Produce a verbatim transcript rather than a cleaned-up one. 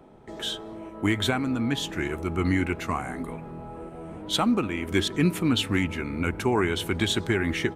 we examine the mystery of the Bermuda Triangle. Some believe this infamous region, notorious for disappearing ships,